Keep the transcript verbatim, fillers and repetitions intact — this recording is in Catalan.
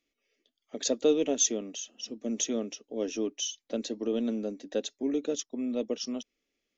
Accepta donacions, subvencions o ajuts, tant si provenen d'entitats públiques com de persones privades.